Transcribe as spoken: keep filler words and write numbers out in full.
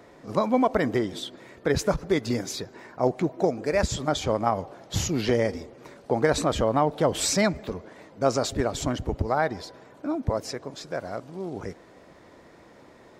Vamos aprender isso. Prestar obediência ao que o Congresso Nacional sugere. O Congresso Nacional, que é o centro das aspirações populares, não pode ser considerado o rei.